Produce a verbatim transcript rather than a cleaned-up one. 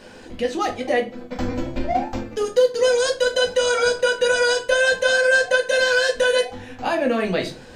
Guess what? You're dead. I'm annoying myself.